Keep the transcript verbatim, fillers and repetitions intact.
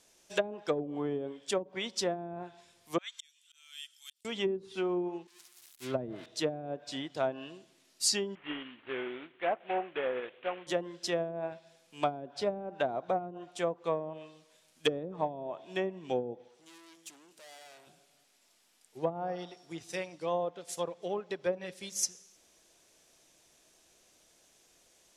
đang cầu nguyện cho quý cha với những lời của Chúa Giêsu. Lạy Cha Chí Thánh, xin gìn giữ các môn đệ trong danh Cha mà Cha đã ban cho con, để họ nên một như chúng ta. While we thank God for all the benefits